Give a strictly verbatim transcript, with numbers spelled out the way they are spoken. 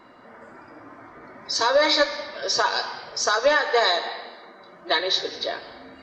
सहाव्या शत सहाव्या अध्यायात ज्ञानेश्वरीच्या